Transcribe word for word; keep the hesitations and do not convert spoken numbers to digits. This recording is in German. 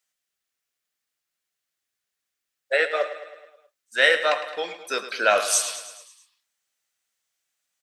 Selber, selber Punkteplatz.